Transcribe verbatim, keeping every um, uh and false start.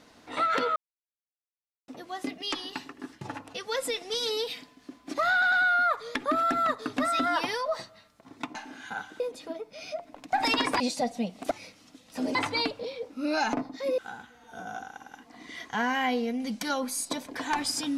It wasn't me. It wasn't me. Ah! Ah! Was it you? Huh. Didn't do it. Something just, just touched me. Something touched me. Uh, uh, I am the ghost of Carson